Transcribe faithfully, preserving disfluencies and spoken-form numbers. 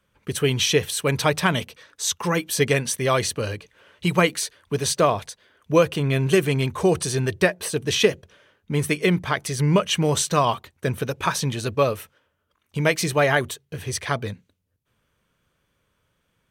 Between shifts, when Titanic scrapes against the iceberg, he wakes with a start. Working and living in quarters in the depths of the ship means the impact is much more stark than for the passengers above. He makes his way out of his cabin.